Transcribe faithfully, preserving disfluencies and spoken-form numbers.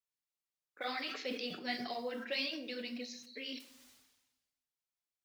Chronic fatigue when overtraining during his pre